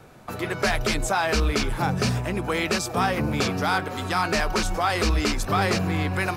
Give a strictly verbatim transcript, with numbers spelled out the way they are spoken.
Get it back entirely, huh? Anyway, it inspired me. Drive to beyond that which priorly expired me. Been